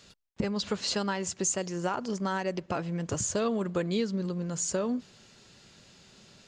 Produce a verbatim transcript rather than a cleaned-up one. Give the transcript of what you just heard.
Temos profissionais especializados na área de pavimentação, urbanismo, iluminação.